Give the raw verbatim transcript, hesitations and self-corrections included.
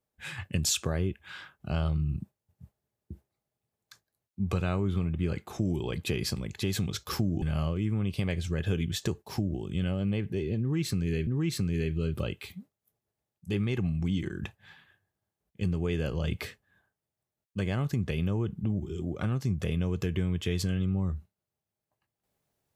and Sprite. Um, but I always wanted to be like cool, like Jason. Like Jason was cool, you know. Even when he came back as Red Hood, he was still cool, you know. And they've they, and recently they've recently they've lived like they made him weird in the way that like like I don't think they know what I don't think they know what they're doing with Jason anymore.